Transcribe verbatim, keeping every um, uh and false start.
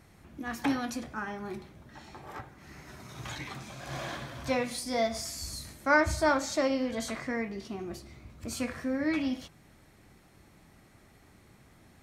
Last we went to the island. There's this, first I'll show you the security cameras. The security